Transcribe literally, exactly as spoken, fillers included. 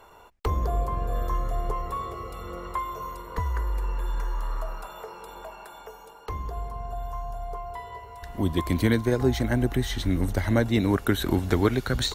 With the continued violation and repression of the Ahmadiyyan workers of the World Cup